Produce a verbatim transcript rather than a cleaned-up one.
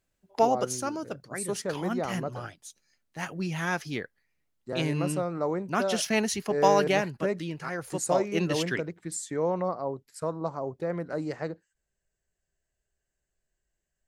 ball, but some of the brightest content minds that we have here يعني in مثلا لو انت not just fantasy football again but the entire football industry. لو انت ليك في الصيانة او تصلح او تعمل اي حاجة